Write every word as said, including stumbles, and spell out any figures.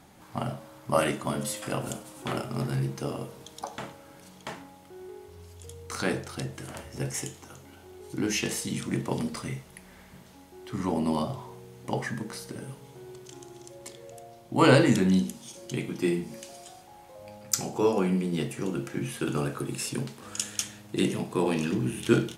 Voilà. Bon, elle est quand même super bien. Voilà, dans un état très très très acceptable. Le châssis, je ne voulais pas montrer. Toujours noir. Porsche Boxster. Voilà les amis. Écoutez, encore une miniature de plus dans la collection. Et encore une loose de